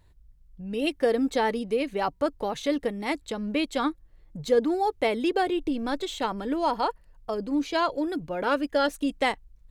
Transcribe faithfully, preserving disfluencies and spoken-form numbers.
में कर्मचारी दे व्यापक कौशल कन्नै चंभे च आं। जदूं ओह् पैह्ली बारी टीमा च शामल होआ हा, अदूं शा उन बड़ा विकास कीता ऐ।